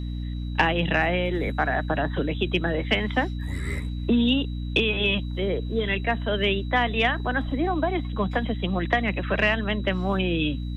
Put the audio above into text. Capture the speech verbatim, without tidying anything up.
a Israel para, para su legítima defensa. Y, este, y en el caso de Italia, bueno, se dieron varias circunstancias simultáneas que fue realmente muy